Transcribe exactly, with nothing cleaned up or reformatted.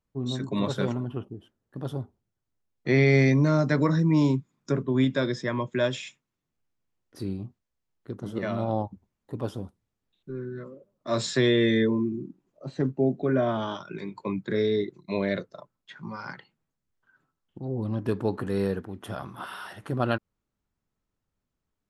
Uy, No sé no, ¿qué cómo pasó? No hacerlo. me asustes. ¿Qué pasó? Eh, nada, ¿te acuerdas de mi tortuguita que se llama Flash? Sí, ¿qué pasó? Ya, No, ¿qué pasó? eh, hace un, hace poco la, la encontré muerta, chamare. Uy, no te puedo creer, pucha madre, qué mala.